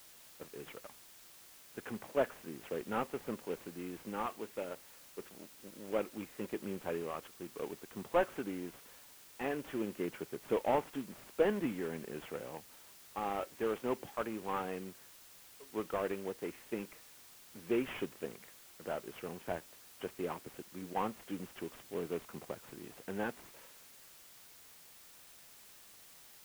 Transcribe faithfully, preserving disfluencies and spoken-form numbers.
of Israel. The complexities, right? Not the simplicities, not with the with what we think it means ideologically, but with the complexities, and to engage with it. So all students spend a year in Israel. Uh, there is no party line regarding what they think they should think about Israel. In fact, just the opposite. We want students to explore those complexities, and that's